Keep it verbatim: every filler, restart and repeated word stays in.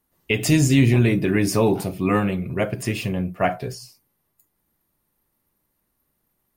It is usually the result of learning, repetition and practice.